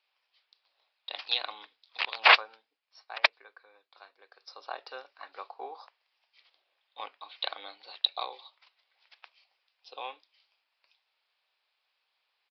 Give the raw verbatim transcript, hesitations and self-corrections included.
Dann hier am oberen Kolben zwei Blöcke, drei Blöcke zur Seite, ein Block hoch und auf der anderen Seite auch. So.